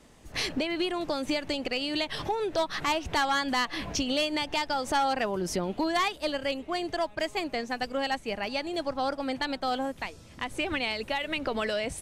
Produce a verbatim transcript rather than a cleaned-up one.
de vivir un concierto increíble junto a esta banda chilena que ha causado revolución. Kudai, el reencuentro presente en Santa Cruz de la Sierra. Yanine, por favor, coméntame todos los detalles. Así es, María del Carmen, como lo es